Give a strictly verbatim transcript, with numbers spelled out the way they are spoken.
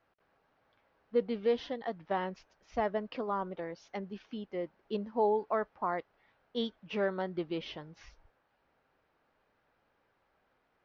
The division advanced seven kilometers and defeated, in whole or part, eight German divisions.